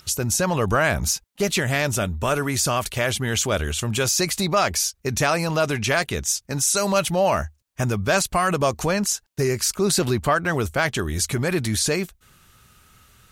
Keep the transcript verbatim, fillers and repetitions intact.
than similar brands. Get your hands on buttery soft cashmere sweaters from just sixty bucks, Italian leather jackets, and so much more. And the best part about Quince, they exclusively partner with factories committed to safe